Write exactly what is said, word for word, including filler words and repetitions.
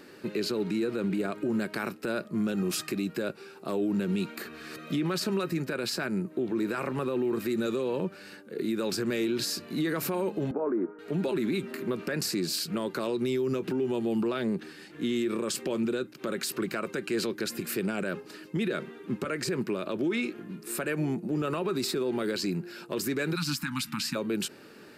És el dia d'enviar una carta manuscrita a un amic. I m'ha semblat interessant oblidar-me de l'ordinador i dels emails i agafar un boli. Un boli Bic, no et pensis. No cal ni una pluma Montblanc i respondre't per explicar-te què és el que estic fent ara. Mira, per exemple, avui farem una nova edició del magazín. Els divendres estem especialment